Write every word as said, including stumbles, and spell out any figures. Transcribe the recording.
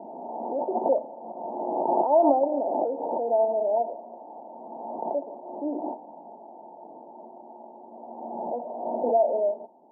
Look at this. I am riding my first freight elevator ever. This is huge. Let's see that air.